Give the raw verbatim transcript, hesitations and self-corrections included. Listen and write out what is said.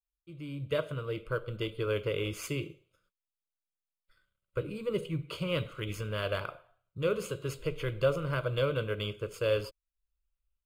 B D definitely perpendicular to A C. But even if you can't reason that out, notice that this picture doesn't have a note underneath that says